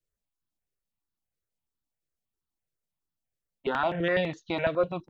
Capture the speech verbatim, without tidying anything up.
यार मैं इसके अलावा तो